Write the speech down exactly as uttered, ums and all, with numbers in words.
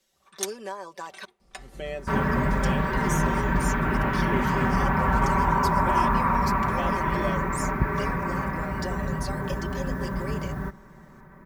Blue Nile dot com. Fans have fans with pure diamonds. Their lab-grown diamonds are independently graded